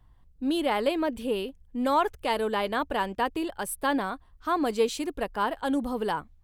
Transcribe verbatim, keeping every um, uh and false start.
मी रॅलेमध्ये north Carolina प्रांतातील असताना हा मजेशीर प्रकार अनुभवला.